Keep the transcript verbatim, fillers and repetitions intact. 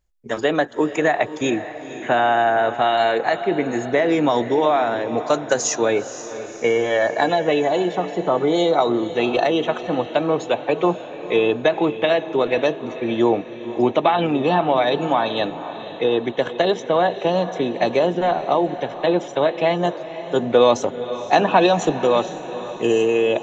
ده زي ما تقول كده أكيد. ف... فالأكل بالنسبة لي موضوع مقدس شوية. إيه، أنا زي أي شخص طبيعي أو زي أي شخص مهتم بصحته، إيه، باكل تلات وجبات في اليوم، وطبعا ليها مواعيد معينة. إيه، بتختلف سواء كانت في الأجازة أو بتختلف سواء كانت في الدراسة. أنا حاليا في الدراسة. إيه،